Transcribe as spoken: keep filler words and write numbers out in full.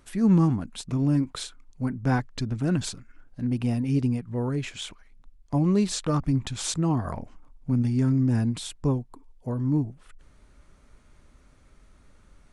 few moments the lynx went back to the venison and began eating it voraciously, only stopping to snarl when the young men spoke or moved.